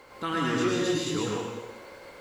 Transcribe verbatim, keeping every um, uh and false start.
当然有些气球